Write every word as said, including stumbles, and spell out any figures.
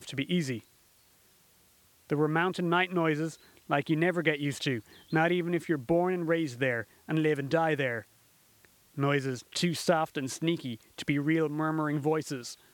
to be easy. There were mountain night noises like you never get used to, not even if you're born and raised there and live and die there. Noises too soft and sneaky to be real murmuring voices